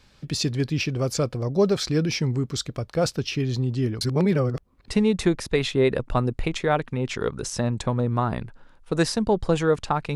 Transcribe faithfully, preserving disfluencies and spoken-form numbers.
две тысячи двадцатого года в следующем выпуске подкаста через неделю. Continued to expatiate upon the patriotic nature of the San Tome mine for the simple pleasure of talking